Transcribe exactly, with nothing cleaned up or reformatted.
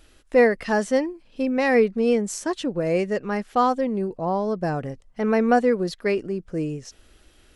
Fair cousin, he married me in such a way that my father knew all about it, and my mother was greatly pleased.